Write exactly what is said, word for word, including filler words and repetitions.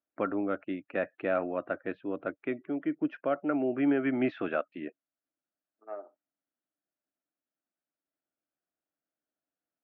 पढ़ूँगा कि क्या क्या हुआ था, कैसे हुआ था, क्योंकि कुछ पार्ट ना मूवी में भी मिस हो जाती है। हाँ